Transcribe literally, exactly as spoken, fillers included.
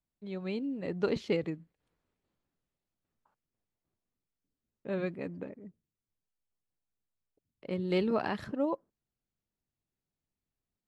يومين الضوء الشارد. بجد. الليل واخره.